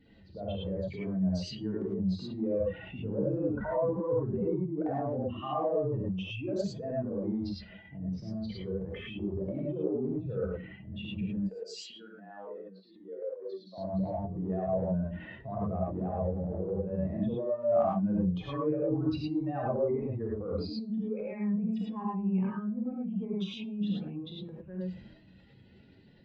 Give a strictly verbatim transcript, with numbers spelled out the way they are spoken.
Special guest joining us here in the studio, she's a resident Colorado for debut album Hollow that has just been released, and it sounds terrific. She is Angela Winter, and she joins us here now in the studio to play some songs off of the album and talk about the album a little bit. Angela, I'm going to turn it over to you now. What are you going to hear first? Thank you, Aaron. Thanks for having me. Um, you're going to hear Changeling, which is the first